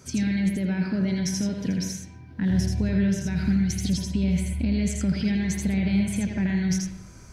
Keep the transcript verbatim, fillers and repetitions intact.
naciones debajo de nosotros, a los pueblos bajo nuestros pies. Él escogió nuestra herencia para nosotros.